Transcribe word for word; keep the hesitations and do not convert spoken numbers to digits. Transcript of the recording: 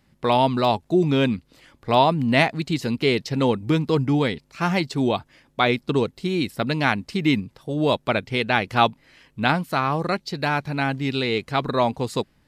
ปลอมหลอกกู้เงินพร้อมแนะวิธีสังเกตโฉนดเบื้องต้นด้วยถ้าให้ชัวร์ไปตรวจที่สำนักงานที่ดินทั่วประเทศได้ครับนางสาวรัชดาธนาดิเลกครับรองโฆษก